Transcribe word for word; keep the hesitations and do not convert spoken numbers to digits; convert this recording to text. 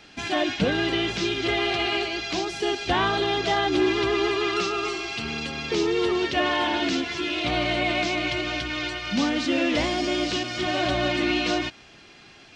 Seul peut décider qu'on se parle d'amour ou d'amitié. Moi je l'aime et je peux lui offrir.